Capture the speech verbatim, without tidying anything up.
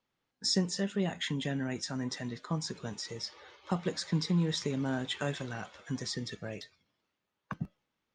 Since every action generates unintended consequences, publics continuously emerge, overlap, and disintegrate.